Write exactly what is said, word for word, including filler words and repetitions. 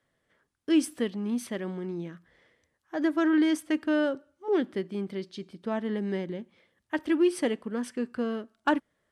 Îi stârniseră mânia. Adevărul este că multe dintre cititoarele mele ar trebui să recunoască că ar